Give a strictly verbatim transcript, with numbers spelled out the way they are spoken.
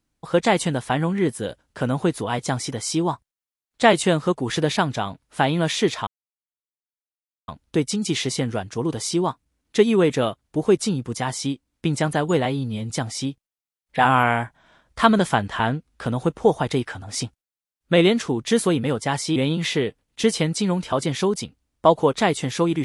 和债券的繁荣日子可能会阻碍降息的希望。债券和股市的上涨反映了市场对经济实现软着陆的希望，这意味着不会进一步加息，并将在未来一年降息。然而，他们的反弹可能会破坏这一可能性。美联储之所以没有加息，原因是之前金融条件收紧，包括债券收益率